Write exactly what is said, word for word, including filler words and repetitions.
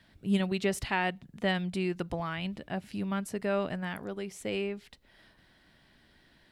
You know, we just had them do The Blind a few months ago, and that really saved